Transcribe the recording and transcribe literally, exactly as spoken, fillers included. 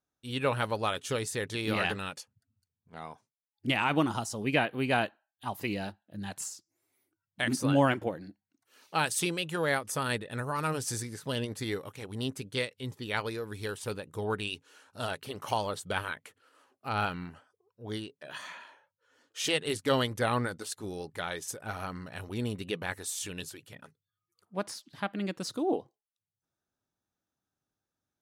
You don't have a lot of choice there, do you, yeah. Argonaut? No. Yeah, I want to hustle. We got we got Althea, and that's Excellent. more important. Uh, so you make your way outside, and Hieronymus is explaining to you, okay, we need to get into the alley over here so that Gordy uh, can call us back. Um, we uh, shit is going down at the school, guys, um, and we need to get back as soon as we can. What's happening at the school?